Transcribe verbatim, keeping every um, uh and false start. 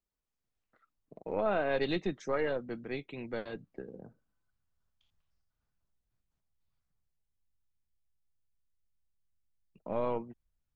هو ريليتد شوية ببريكنج باد. اه